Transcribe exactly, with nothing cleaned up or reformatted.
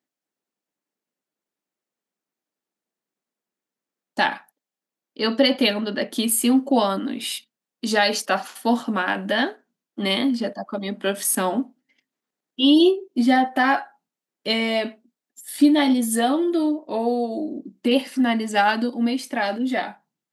Tá. Eu pretendo daqui cinco anos já estar formada, né, já estar com a minha profissão e já estar, eh, finalizando ou ter finalizado o mestrado já.